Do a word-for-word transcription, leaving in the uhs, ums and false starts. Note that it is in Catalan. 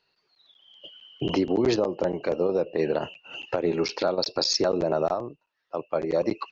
Dibuix del trencador de pedra, per il·lustrar l'especial de Nadal del periòdic